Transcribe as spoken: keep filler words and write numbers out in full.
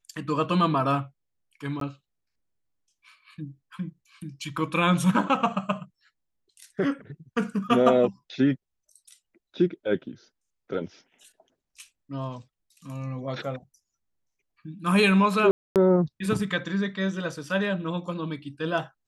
Y tu gato me amará. ¿Qué más? Chico trans. No, chic, chic X, trans. No, no, no, guácala. No, y hermosa. ¿Esa cicatriz de qué es de la cesárea? No, cuando me quité la,